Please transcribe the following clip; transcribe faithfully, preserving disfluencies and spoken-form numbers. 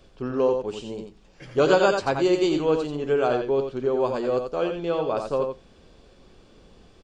둘러보시니 여자가 자기에게 이루어진 일을 알고 두려워하여 떨며 와서